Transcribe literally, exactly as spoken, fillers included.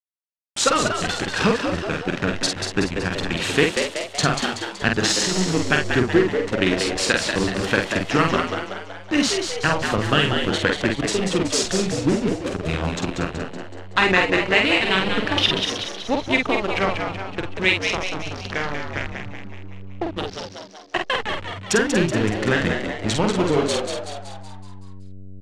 So, Mister Coco hopes that you have to be fit, tough, and a silver-backed gorilla to be a successful and effective drummer. This alpha male perspective would seem to exclude women from the art of drummer. I'm Magnet Lady and I'm a percussionist. What do you call a drummer with great sausages going? Dirty Dave Glennie is one of the world's